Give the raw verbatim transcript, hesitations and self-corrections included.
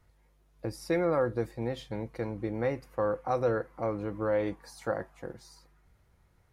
A similar definition can be made for other algebraic structures.